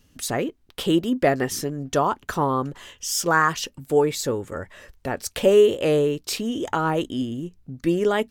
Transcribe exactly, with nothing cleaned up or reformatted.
website, katiebennison.com slash voiceover. That's K A T I E, B like